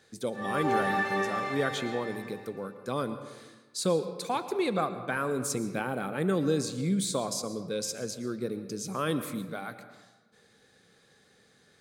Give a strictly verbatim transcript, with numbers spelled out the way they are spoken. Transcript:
don't mind dragging things out. We actually wanted to get the work done. So talk to me about balancing that out. I know, Liz, you saw some of this as you were getting design feedback.